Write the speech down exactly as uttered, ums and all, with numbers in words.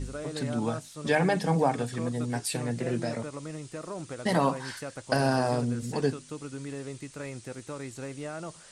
Israele tutte e e due. Hamas sono Generalmente non congiuntamente guardo film di d'accordo che animazione, a siano dire il temi o vero. perlomeno interrompere la Però, guerra iniziata con l'invasione del ehm, ho sette detto, ottobre duemilaventitré in territorio israeliano